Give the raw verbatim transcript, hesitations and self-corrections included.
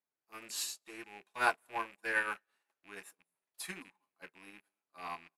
unstable platform there with two, I believe, um,